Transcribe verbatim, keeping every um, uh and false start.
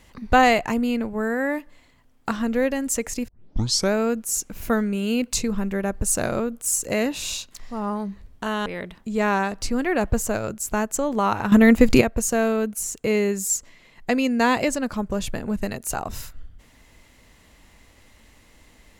But I mean, we're one hundred sixty episodes, for me two hundred episodes ish. Wow. Um, weird. Yeah, two hundred episodes, that's a lot. one hundred fifty episodes is, I mean, that is an accomplishment within itself.